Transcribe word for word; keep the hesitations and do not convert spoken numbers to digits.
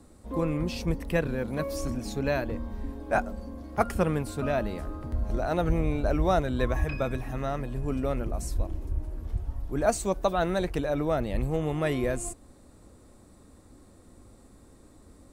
يكون مش متكرر نفس السلالة، لا أكثر من سلالة يعني. هلا أنا من الألوان اللي بحبها بالحمام اللي هو اللون الأصفر، والأسود طبعا ملك الألوان يعني، هو مميز.